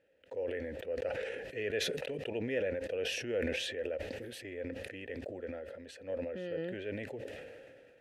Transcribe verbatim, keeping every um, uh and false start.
oli, niin tuota, ei edes tullut mieleen, että olisi syönyt siellä siihen viiden, kuuden aikaa, missä normaalisti mm. syöt. Kyllä se niin kuin